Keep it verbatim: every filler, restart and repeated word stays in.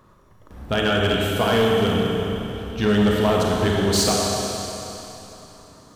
They know that he failed them during the floods when people were suffering.